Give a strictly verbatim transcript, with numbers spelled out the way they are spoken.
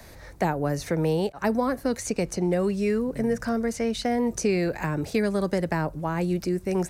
that was for me. I want folks to get to know you in this conversation, to um, hear a little bit about why you do things